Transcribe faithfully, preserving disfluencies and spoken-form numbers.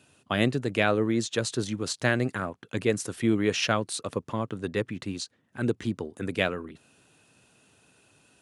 I entered the galleries just as you were standing out against the furious shouts of a part of the deputies and the people in the gallery.